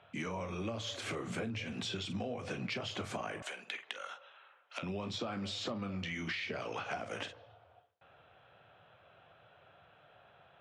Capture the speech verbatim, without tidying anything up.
Your lust for vengeance is more than justified, Vindicta, and once I'm summoned, you shall have it.